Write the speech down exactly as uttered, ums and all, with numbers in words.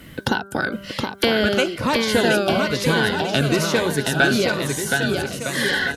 platform. platform. And, but they cut shows so, all the time, and this show is expensive. Yeah. It's expensive. Yeah.